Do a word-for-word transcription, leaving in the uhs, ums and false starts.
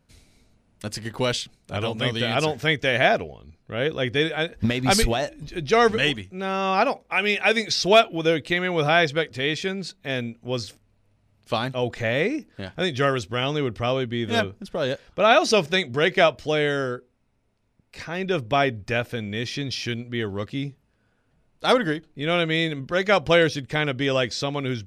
That's a good question. I, I don't, don't think know the they, I don't think they had one, right? Like they I, maybe I mean, Sweat. Jarvis. Maybe no. I don't. I mean, I think Sweat. Well, they came in with high expectations and was fine. Okay. Yeah. I think Jarvis Brownlee would probably be the. Yeah, that's probably it. But I also think breakout player, kind of by definition, shouldn't be a rookie. I would agree. You know what I mean? Breakout player should kind of be like someone who's